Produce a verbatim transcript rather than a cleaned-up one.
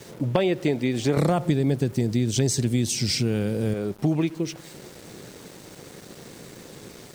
bem atendidos, rapidamente atendidos em serviços uh, públicos.